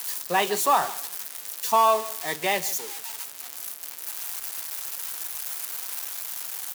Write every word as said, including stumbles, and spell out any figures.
like a shark, tall and graceful.